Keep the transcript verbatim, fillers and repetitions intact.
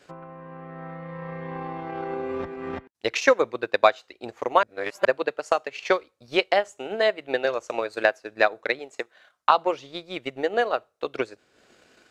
Якщо ви будете бачити інформацію, де буде писати, що ЄС не відмінила самоізоляцію для українців, або ж її відмінила, то, друзі,